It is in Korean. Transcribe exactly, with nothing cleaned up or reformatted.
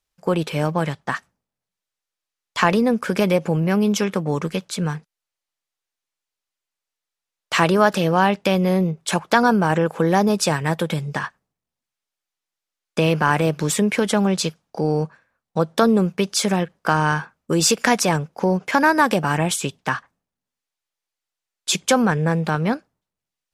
꼴이 되어버렸다. 다리는 그게 내 본명인 줄도 모르겠지만. 다리와 대화할 때는 적당한 말을 골라내지 않아도 된다. 내 말에 무슨 표정을 짓고 어떤 눈빛을 할까 의식하지 않고 편안하게 말할 수 있다. 직접 만난다면